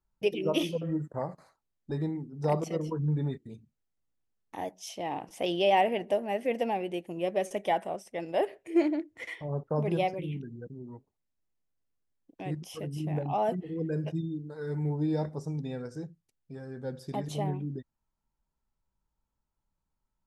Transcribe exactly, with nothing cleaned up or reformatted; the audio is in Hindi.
देख लूंगी। पंजाबी का भी यूज था, लेकिन अच्छा ज्यादातर अच्छा। वो हिंदी में थी। अच्छा सही है यार, फिर तो मैं फिर तो मैं भी देखूंगी अब ऐसा क्या था उसके अंदर। हाँ काफी बढ़िया है, अच्छी बढ़िया। मूवी लगी यार मेरे को। ये तो अच्छा थोड़ी अच्छा लेंथ थी, और। मेरे को लेंथी मूवी यार पसंद नहीं है वैसे, या ये वेब सीरीज, मैं अच्छा मूवी देख।